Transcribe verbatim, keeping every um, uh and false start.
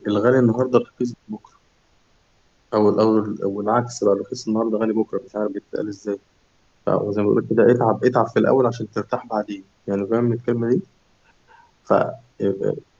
الغالي النهارده رخيص بكره، او او او العكس بقى، رخيص النهارده غالي بكره، مش عارف بيتقال ازاي. فزي ما بقول كده، اتعب اتعب في الاول عشان ترتاح بعدين، يعني فاهم الكلمه دي. ف